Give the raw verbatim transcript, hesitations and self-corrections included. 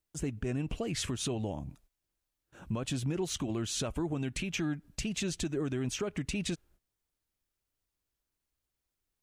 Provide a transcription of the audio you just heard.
they've been in place for so long. Much as middle schoolers suffer when their teacher teaches to their, or their instructor teaches